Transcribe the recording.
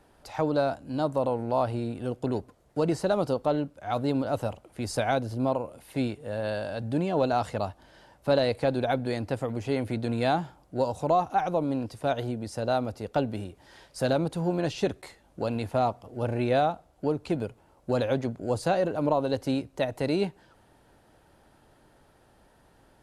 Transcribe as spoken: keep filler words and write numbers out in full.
حول نظر الله للقلوب. ولسلامة القلب عظيم الأثر في سعادة المرء في الدنيا والآخرة، فلا يكاد العبد ينتفع بشيء في دنياه وأخراه أعظم من انتفاعه بسلامة قلبه، سلامته من الشرك والنفاق والرياء والكبر والعجب وسائر الأمراض التي تعتريه